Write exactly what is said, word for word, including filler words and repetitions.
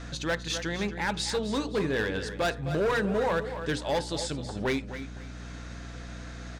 direct to streaming? Absolutely there is, but more and more, there's also some great